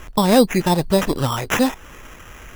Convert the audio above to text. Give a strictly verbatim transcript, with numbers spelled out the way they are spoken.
I hope you've had a pleasant night, sir.